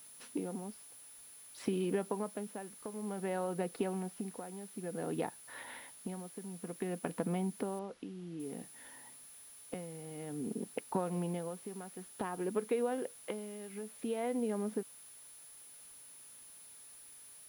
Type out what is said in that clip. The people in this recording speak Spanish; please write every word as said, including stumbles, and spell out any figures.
digamos. Si me pongo a pensar cómo me veo de aquí a unos cinco años, y me veo ya, digamos, en mi propio departamento y eh, con mi negocio más estable, porque igual eh, recién, digamos,